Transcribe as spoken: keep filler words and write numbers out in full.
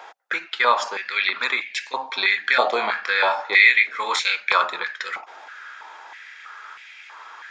Pikki aastaid oli Merit Kopli peatoimetaja ja Erik Roose peadirektor.